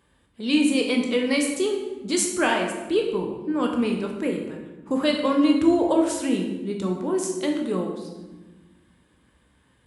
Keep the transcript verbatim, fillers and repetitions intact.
Lizzie and Ernestine despised people not made of paper, who had only two or three little boys and girls.